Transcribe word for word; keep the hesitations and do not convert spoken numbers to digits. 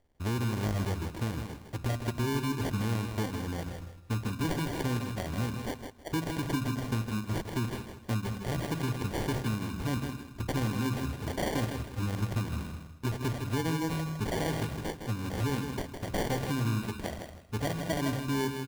voting around every turn. Adaptability is more important than ever. When conditions change dynamically, good strategic thinking is crucial, and when obstacles consistently impending, determination is essential in overcoming them. It's this willingness, decisiveness, and resilience that ultimately leads the path. Without fighting fear,